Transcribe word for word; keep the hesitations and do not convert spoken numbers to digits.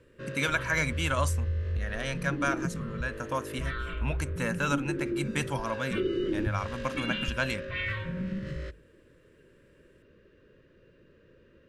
تجيب لك حاجه كبيره اصلا، يعني ايا كان بقى على حسب الولايه اللي انت هتقعد فيها. ممكن ت- تقدر ان انت تجيب بيت وعربيه، يعني العربيات برضو هناك مش غاليه.